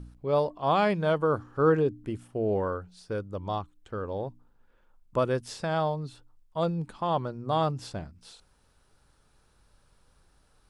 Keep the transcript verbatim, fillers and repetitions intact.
"Well, I never heard it before," said the Mock Turtle, "but it sounds uncommon nonsense."